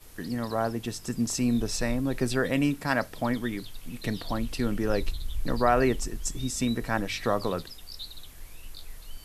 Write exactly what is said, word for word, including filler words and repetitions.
you know, Riley just didn't seem the same? Like, is there any kind of point where you you can point to and be like, you know, Riley, it's it's he seemed to kind of struggle a